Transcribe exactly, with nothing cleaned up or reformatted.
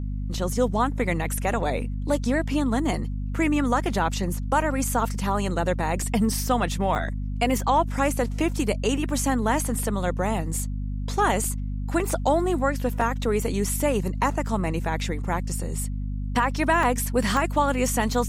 essentials you'll want for your next getaway, like European linen, premium luggage options, buttery soft Italian leather bags, and so much more. And is all priced at fifty to eighty percent less than similar brands. Plus, Quince only works with factories that use safe and ethical manufacturing practices. Pack your bags with high-quality essentials